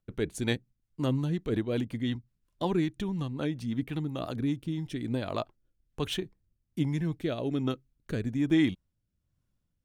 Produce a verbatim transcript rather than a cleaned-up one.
പെറ്റ്സിനെ നന്നായി പരിപാലിക്കുകയും അവർ ഏറ്റവും നന്നായി ജീവിക്കണമെന്ന് ആഗ്രഹിക്കുകയും ചെയ്യുന്നയാളാ, പക്ഷേ ഇങ്ങനെയൊക്കെ ആവുമെന്ന് കരുതിയതേയില്ല.